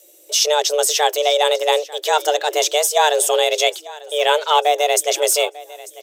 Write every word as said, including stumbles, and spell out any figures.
Çin'e açılması şartıyla ilan edilen iki haftalık ateşkes yarın sona erecek. İran A B D restleşmesi.